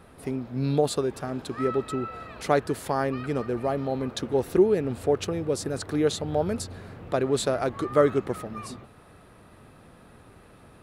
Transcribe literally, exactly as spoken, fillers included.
I think most of the time to be able to try to find, you know, the right moment to go through, and unfortunately it wasn't as clear some moments, but it was a, a good, very good performance.